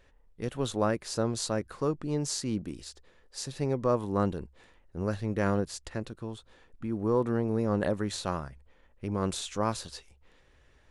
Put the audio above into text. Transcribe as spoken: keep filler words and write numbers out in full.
It was like some cyclopean sea beast sitting above London and letting down its tentacles bewilderingly on every side, a monstrosity